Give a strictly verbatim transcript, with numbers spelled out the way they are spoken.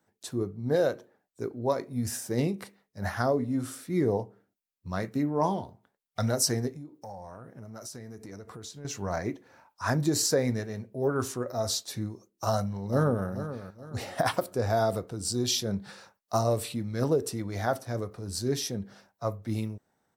to admit that what you think and how you feel might be wrong. I'm not saying that you are, and I'm not saying that the other person is right. I'm just saying that in order for us to unlearn, we have to have a position of humility. We have to have a position of being